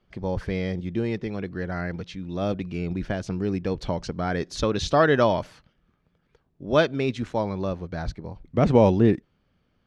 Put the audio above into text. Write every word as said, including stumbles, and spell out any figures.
basketball fan. You're doing your thing on the gridiron, but you love the game. We've had some really dope talks about it. So to start it off, what made you fall in love with basketball? Basketball lit.